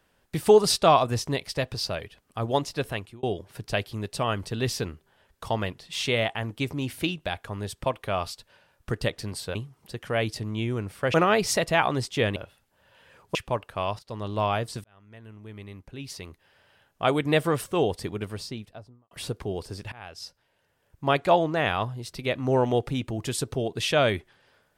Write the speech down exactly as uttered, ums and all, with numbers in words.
Before the start of this next episode, I wanted to thank you all for taking the time to listen, comment, share, and give me feedback on this podcast, Protect and Serve, to create a new and fresh... When I set out on this journey, which podcast on the lives of our men and women in policing, I would never have thought it would have received as much support as it has. My goal now is to get more and more people to support the show.